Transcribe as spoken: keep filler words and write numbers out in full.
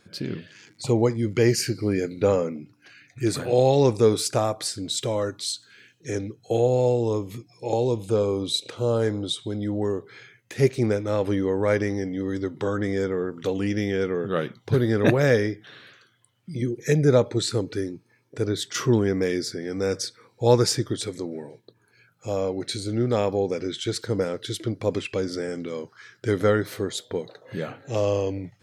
too. So what you basically have done is right. all of those stops and starts and all of all of those times when you were taking that novel you were writing and you were either burning it or deleting it or right. putting it away, you ended up with something that is truly amazing, and that's All the Secrets of the World, uh, which is a new novel that has just come out, just been published by Zando, their very first book. Yeah. Um,